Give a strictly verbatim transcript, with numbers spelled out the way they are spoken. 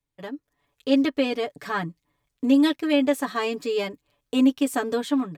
Madam, എന്റെ പേര് ഖാൻ. നിങ്ങൾക്ക് വേണ്ട സഹായം ചെയ്യാൻ എനിക്ക് സന്തോഷമുണ്ട്.